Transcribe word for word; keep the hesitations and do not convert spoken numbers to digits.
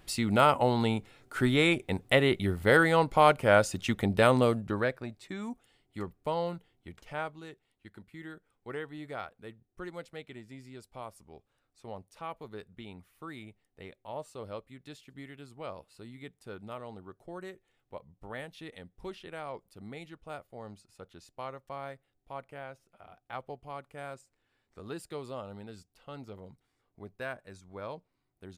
you not only create and edit your very own podcast that you can download directly to your phone, your tablet, your computer, whatever you got. They pretty much make it as easy as possible. So on top of it being free, they also help you distribute it as well. So you get to not only record it, but branch it and push it out to major platforms such as Spotify podcasts, uh, Apple Podcasts. The list goes on. I mean, there's tons of them. With that as well, there's